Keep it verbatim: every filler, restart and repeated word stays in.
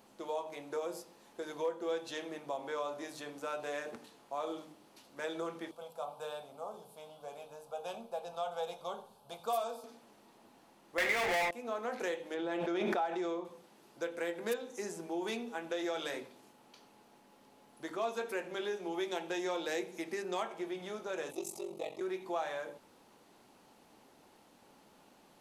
to walk indoors. Because you go to a gym in Bombay, all these gyms are there, all well-known people come there, you know, you feel very this, but then that is not very good, because when you are walking on a treadmill and doing cardio, the treadmill is moving under your leg. Because the treadmill is moving under your leg, it is not giving you the resistance that you require